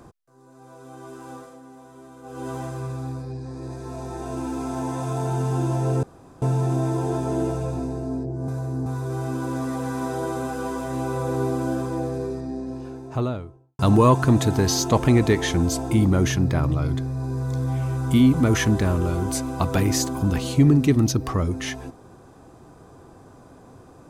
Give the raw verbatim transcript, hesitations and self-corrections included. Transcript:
Hello, and welcome to this Stopping Addictions eMotion download. eMotion downloads are based on the Human Givens approach